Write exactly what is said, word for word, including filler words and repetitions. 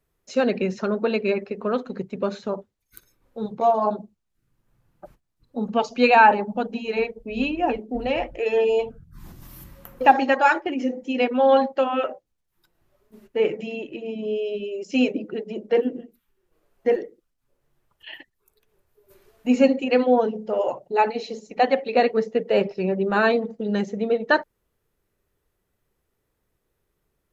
che sono quelle che, che conosco che ti posso un po', un po' spiegare, un po' dire qui alcune. E è capitato anche di sentire molto de- di, i- sì, di, di- del- del- di sentire molto la necessità di applicare queste tecniche di mindfulness e di meditazione